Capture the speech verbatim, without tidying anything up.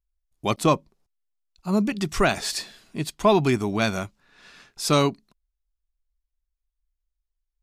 What's up? I'm a bit depressed. It's probably the weather. So